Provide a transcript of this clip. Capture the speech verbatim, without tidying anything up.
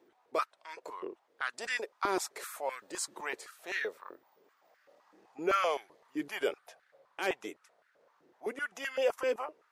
But uncle, I didn't ask for this great favor. No, you didn't. I did. Would you do me a favor?